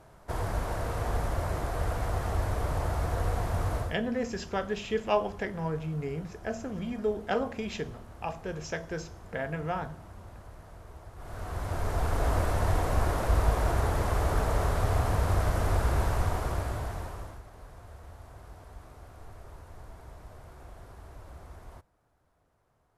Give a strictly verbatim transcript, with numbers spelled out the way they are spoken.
Analysts describe the shift out of technology names as a reallocation after the sector's banner run.